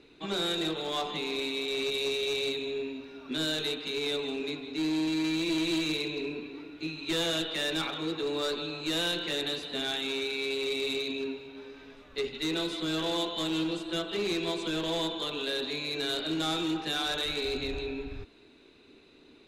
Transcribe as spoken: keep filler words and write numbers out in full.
الرحمن الرحيم مالك يوم الدين إياك نعبد وإياك نستعين اهدنا الصراط المستقيم صراط الذين أنعمت عليهم